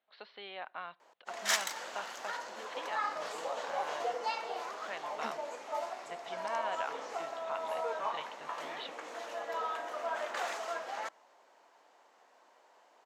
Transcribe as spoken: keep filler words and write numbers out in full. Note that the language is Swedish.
också se att, att möta passivitet som är själva det primära utfallet som dräkten säger sig på.